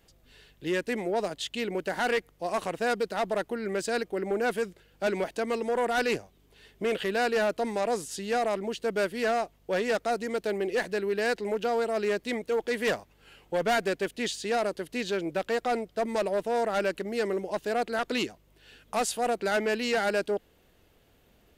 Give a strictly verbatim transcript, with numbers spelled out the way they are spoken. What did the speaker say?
ليتم وضع تشكيل متحرك وآخر ثابت عبر كل المسالك والمنافذ المحتمل المرور عليها، من خلالها تم رصد السيارة المشتبه فيها وهي قادمة من إحدى الولايات المجاورة ليتم توقيفها. وبعد تفتيش السيارة تفتيشا دقيقا تم العثور على كمية من المؤثرات العقلية أسفرت العملية على توقيف